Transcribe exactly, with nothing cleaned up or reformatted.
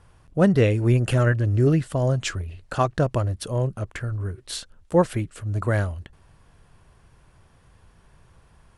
One day we encountered a newly fallen tree cocked up on its own upturned roots, four feet from the ground.